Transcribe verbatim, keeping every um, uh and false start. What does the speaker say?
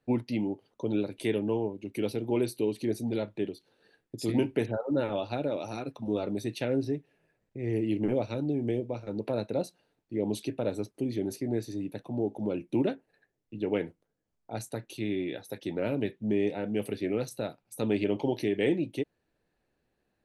último con el arquero, no, yo quiero hacer goles, todos quieren ser delanteros. Entonces me Sí, empezaron a bajar, a bajar, como darme ese chance, eh, irme bajando, irme bajando para atrás, digamos que para esas posiciones que necesita como, como altura, y yo, bueno, hasta que, hasta que nada, me, me, ah, me ofrecieron hasta, hasta me dijeron como que ven y qué.